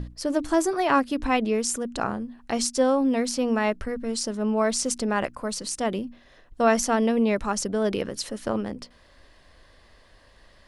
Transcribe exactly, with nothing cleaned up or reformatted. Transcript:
So the pleasantly occupied years slipped on, I still nursing my purpose of a more systematic course of study, though I saw no near possibility of its fulfillment.